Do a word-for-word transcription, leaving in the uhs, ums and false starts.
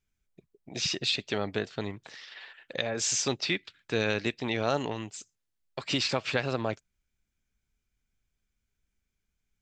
Ich, ich schick dir mal ein Bild von ihm. Er es ist so ein Typ, der lebt in Iran und okay, ich glaube, vielleicht hat er mal